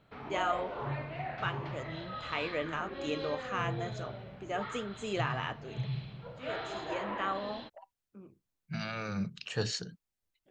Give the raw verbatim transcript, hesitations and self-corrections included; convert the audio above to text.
比较帮人抬人，然后叠罗汉那种比较竞技啦啦队的，就有体验到哦。嗯，嗯，确实。